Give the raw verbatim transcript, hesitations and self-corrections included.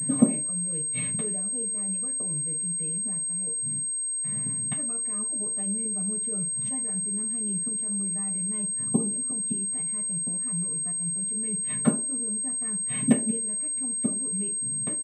sức khỏe con người, từ đó gây ra những bất ổn về kinh tế và xã hội. Theo báo cáo của Bộ Tài nguyên và Môi trường, giai đoạn từ năm hai nghìn không trăm mười ba đến nay, ô nhiễm không khí tại hai thành phố Hà Nội và Thành phố Hồ Chí Minh có xu hướng gia tăng, đặc biệt là các thông số bụi mịn,